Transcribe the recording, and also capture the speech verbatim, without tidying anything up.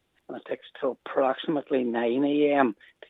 and it takes till approximately nine a.m. to